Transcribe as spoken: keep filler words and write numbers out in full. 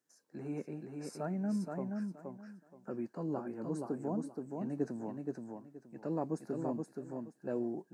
اللي هي ايه ساينم فانكشن، فبيطلع يا بوزيتيف واحد يا نيجاتيف واحد، يطلع بوزيتيف واحد لو